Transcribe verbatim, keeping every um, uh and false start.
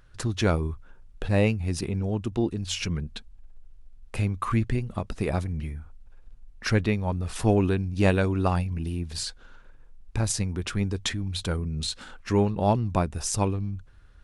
Little Joe, playing his inaudible instrument, came creeping up the avenue, treading on the fallen yellow lime leaves, passing between the tombstones drawn on by the solemn